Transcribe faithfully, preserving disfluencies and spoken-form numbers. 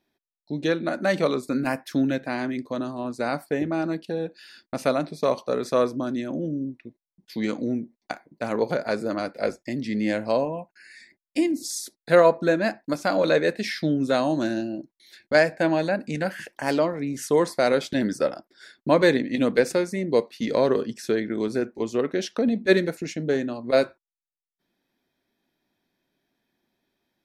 گوگل نه, نه که حالا نتونه تامین کنه ها، ضعف به این معنا که مثلا تو ساختار سازمانی اون تو توی اون در واقع عظمت از انجینیرها این پرابلمه مثلا اولویت شانزدهمه و احتمالاً اینا الان ریسورس براش نمیذارن. ما بریم اینو بسازیم با پی آر و ایکس و ایگرگ و زد بزرگش کنیم بریم بفروشیم به اینا و